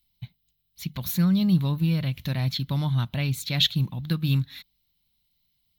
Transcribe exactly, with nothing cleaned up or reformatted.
Si posilnený vo viere, ktorá ti pomohla prejsť ťažkým obdobím,